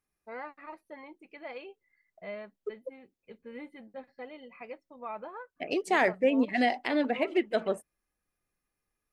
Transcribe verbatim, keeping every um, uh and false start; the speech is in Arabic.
فانا حاسه ان انت كده ايه، آه، ابتديتي ابتديتي تدخلي الحاجات في بعضها. انت دي عارفاني، خطوه. انا انا بحب التفاصيل.